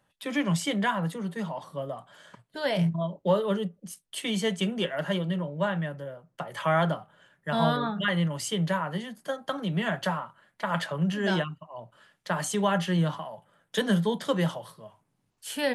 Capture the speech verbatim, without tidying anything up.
就这种现榨的，就是最好喝的。嗯，对，我我是去一些景点儿，它有那种外面的摆摊儿的，然后嗯，卖那种现榨的，就当当你面儿榨，榨橙汁也是的，好，榨西瓜汁也好，真的是都特别好喝。确